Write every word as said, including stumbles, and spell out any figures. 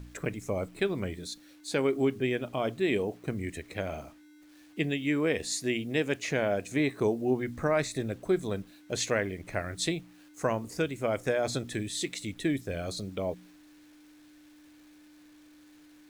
twenty-five kilometres, so it would be an ideal commuter car. In the U S, the Never Charge vehicle will be priced in equivalent Australian currency from thirty-five thousand dollars to sixty-two thousand dollars.